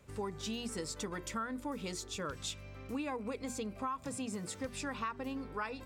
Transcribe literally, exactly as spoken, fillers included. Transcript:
for Jesus to return for His church. We are witnessing prophecies in Scripture happening right